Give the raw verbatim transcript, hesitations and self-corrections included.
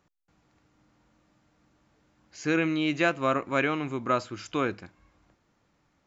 сырым не едят вареным выбрасывают что это